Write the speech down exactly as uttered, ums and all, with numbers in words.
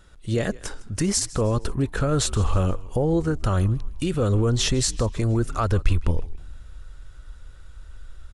Yet, this thought recurs to her all the time, even when she is talking with other people.